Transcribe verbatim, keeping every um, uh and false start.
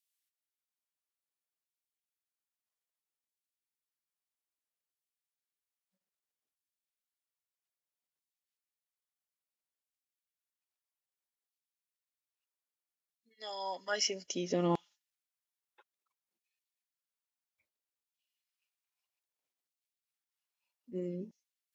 No, mai sentito, no. Mm.